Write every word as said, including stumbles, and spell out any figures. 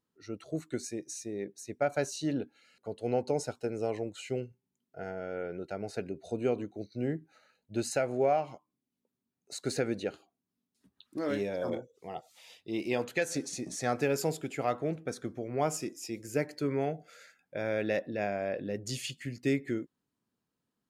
je trouve que c'est, c'est, c'est pas facile quand on entend certaines injonctions, euh, notamment celle de produire du contenu, de savoir ce que ça veut dire. Ouais, et, euh, voilà. Et, et en tout cas, c'est, c'est, c'est intéressant ce que tu racontes parce que pour moi, c'est, c'est exactement euh, la, la, la difficulté que